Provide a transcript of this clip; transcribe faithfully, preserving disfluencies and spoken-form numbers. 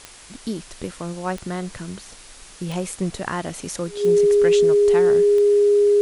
Eat before white man comes, he hastened to add as he saw Jean's expression of terror.